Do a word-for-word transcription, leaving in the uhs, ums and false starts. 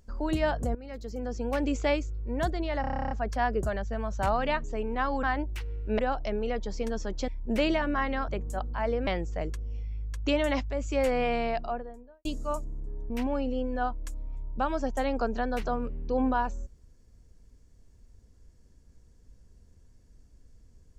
julio de mil ochocientos cincuenta y seis no tenía la fachada que conocemos ahora. Se inauguró en mil ochocientos ochenta de la mano del arquitecto alemán Menzel. Tiene una especie de orden dórico muy lindo. Vamos a estar encontrando tumbas